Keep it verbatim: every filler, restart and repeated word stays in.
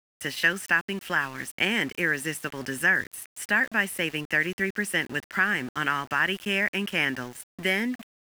to show-stopping flowers and irresistible desserts, start by saving thirty-three percent with Prime on all body care and candles. Then,